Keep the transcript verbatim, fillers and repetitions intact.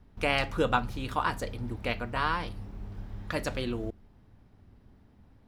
แกเผื่อบางทีเขาอาจจะเอ็นดูแกก็ได้ใครจะไปรู้